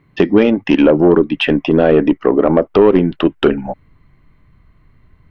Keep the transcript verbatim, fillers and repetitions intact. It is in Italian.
seguenti il lavoro di centinaia di programmatori in tutto il mondo.